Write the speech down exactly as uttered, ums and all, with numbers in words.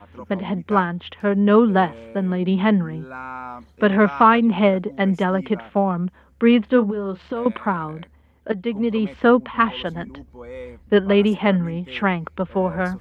but had blanched her no less than Lady Henry. But her fine head and delicate form breathed a will so proud, a dignity so passionate, that Lady Henry shrank before her.